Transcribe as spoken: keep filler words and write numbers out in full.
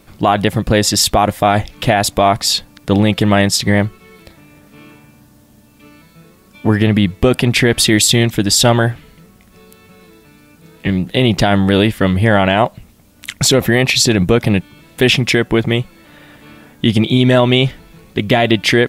A lot of different places, Spotify, CastBox, the link in my Instagram. We're going to be booking trips here soon for the summer. And anytime really from here on out. So if you're interested in booking a fishing trip with me, you can email me the guided trip